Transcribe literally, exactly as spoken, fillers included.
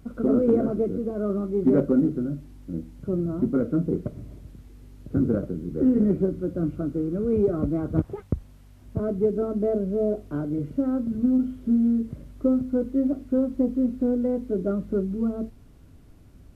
Aveva detto da Rono di Ti la conosci, no? Con Ti presente? Sempre la stessa. Une seule peut en chanter, oui, on est à Adieu dans berger, adieu chade moussu, que cette solette dans ce bois.